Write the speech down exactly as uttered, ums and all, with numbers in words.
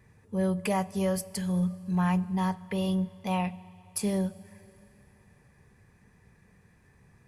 We'll get used to mine not being there, too.